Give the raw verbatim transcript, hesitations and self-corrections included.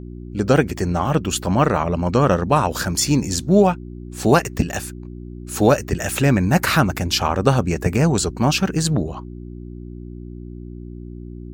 لدرجة إن عرضه استمر على مدار أربعة وخمسين أسبوع. في وقت الأف... في وقت الأفلام الناجحة ما كانش عرضها بيتجاوز اتناشر أسبوع.